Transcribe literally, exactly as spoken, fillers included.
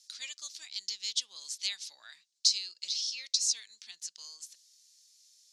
critical for individuals, therefore, to adhere to certain principles